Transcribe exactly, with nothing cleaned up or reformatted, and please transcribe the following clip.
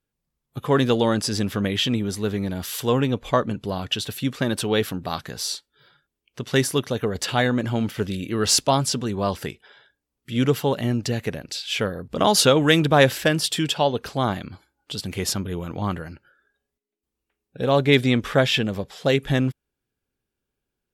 According to Lawrence's information, he was living in a floating apartment block just a few planets away from Bacchus. The place looked like a retirement home for the irresponsibly wealthy. Beautiful and decadent, sure, but also ringed by a fence too tall to climb, just in case somebody went wandering. It all gave the impression of a playpen.